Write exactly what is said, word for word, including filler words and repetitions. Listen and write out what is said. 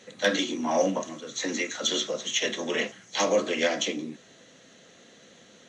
단지 마음 방도 전세 가져서 제도 그래 타버도 야적인